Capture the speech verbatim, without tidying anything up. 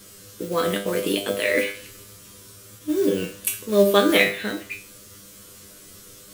one or the other. Hmm, a little fun there, huh?